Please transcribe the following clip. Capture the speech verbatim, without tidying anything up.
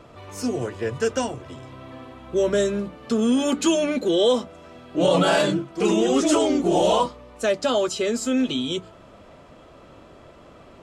做人的道理。我们读中国，我们读中国，在赵钱孙李